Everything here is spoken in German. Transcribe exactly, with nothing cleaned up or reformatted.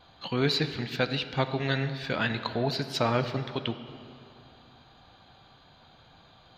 Größe von Fertigpackungen für eine große Zahl von Produkten.